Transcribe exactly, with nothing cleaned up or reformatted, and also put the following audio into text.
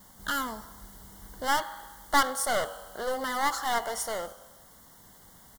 อ้าวแล้วตอนเสิร์ฟรู้ไหมว่าใครเอาไปเสิร์ฟ